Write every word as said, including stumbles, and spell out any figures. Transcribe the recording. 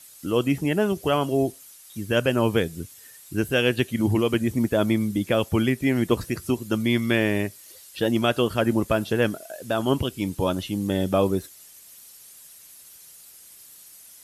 לא דיסני עלינו, כולם אמרו, כי זה הבן העובד. זה סרט שכאילו הוא לא בדיסני מטעמים בעיקר פוליטיים, מתוך סכסוך דמים אה, של אנימטור אחד עם אולפן שלם. בהמון פרקים פה אנשים אה, באו